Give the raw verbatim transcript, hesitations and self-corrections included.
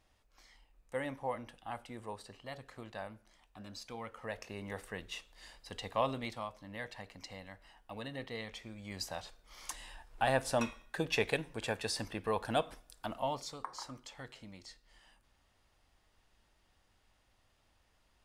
Very important, after you've roasted, let it cool down and then store it correctly in your fridge. So take all the meat off in an airtight container and within a day or two use that. I have some cooked chicken, which I've just simply broken up, and also some turkey meat.